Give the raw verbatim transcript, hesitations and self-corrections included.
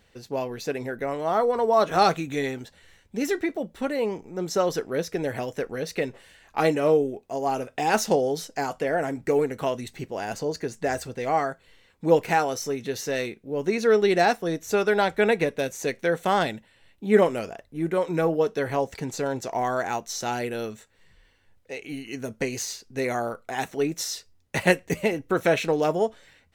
As while we're sitting here going, well, I want to watch hockey games. These are people putting themselves at risk and their health at risk. And I know a lot of assholes out there, and I'm going to call these people assholes because that's what they are, will callously just say, well, these are elite athletes, so they're not going to get that sick. They're fine. You don't know that. You don't know what their health concerns are outside of the base. They are athletes at, at professional level.